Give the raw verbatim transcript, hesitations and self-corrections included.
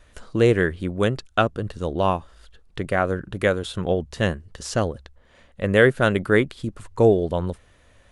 Later, he went up into the loft to gather together some old tin to sell it, and there he found a great heap of gold on the floor.